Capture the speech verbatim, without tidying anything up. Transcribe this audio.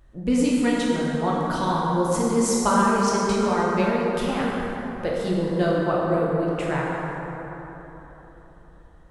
Busy Frenchman Montcalm will send his spies into our very camp, but he will know what road we travel.